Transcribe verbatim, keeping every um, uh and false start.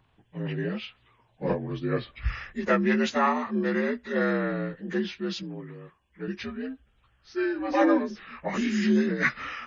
Buenos días. Hola, buenos días. Y también está Meret eh, Geisbesmuller. ¿Lo he dicho bien? Sí, más o menos. Oye,